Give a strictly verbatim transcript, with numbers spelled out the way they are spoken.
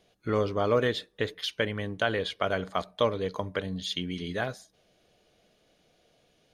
Los valores experimentales para el factor de comprensibilidad